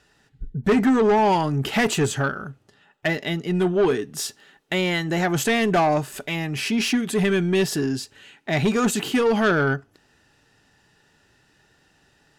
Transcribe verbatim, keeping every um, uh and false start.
Bigger Long catches her and, and in the woods, and they have a standoff, and she shoots at him and misses, and he goes to kill her.